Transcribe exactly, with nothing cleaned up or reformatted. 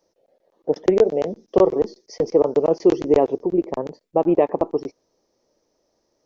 Posteriorment, Torres, sense abandonar els seus ideals republicans, va virar cap a posicions conservadores.